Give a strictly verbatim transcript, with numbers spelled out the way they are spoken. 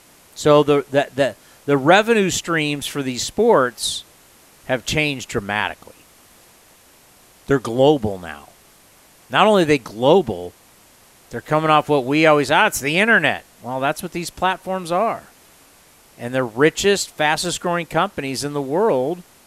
So the the the, the revenue streams for these sports have changed dramatically. They're global now. Not only are they global, they're coming off what we always, ah, it's the internet. Well, that's what these platforms are. And the richest, fastest growing companies in the world